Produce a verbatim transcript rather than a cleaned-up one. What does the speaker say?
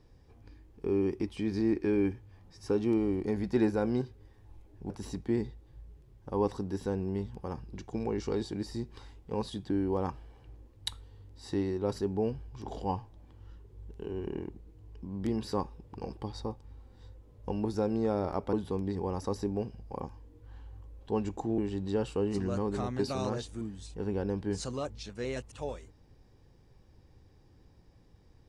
euh, utiliser, euh, c'est-à-dire euh, inviter les amis, participer à votre dessin animé. Voilà, du coup moi j'ai choisi celui-ci et ensuite euh, voilà, c'est là c'est bon je crois. euh, bim ça, non pas ça, en vos amis à, à pas de zombies, voilà ça c'est bon. Voilà, donc du coup j'ai déjà choisi le nom de mon personnage et regardez un peu.